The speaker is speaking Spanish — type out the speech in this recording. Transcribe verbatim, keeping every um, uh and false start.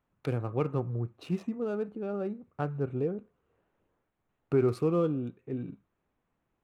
Pero me acuerdo muchísimo de haber llegado ahí, under level, pero solo el, el,